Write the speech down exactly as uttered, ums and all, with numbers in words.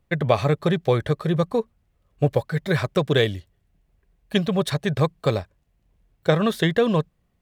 ticket ବାହାର କରି ପଇଠ କରିବାକୁ ମୁଁ ପକେଟରେ ହାତ ପୂରାଇଲି, କିନ୍ତୁ ମୋ ଛାତି ଧକ୍ କଲା, କାରଣ ସେଇଟା ଆଉ ନ...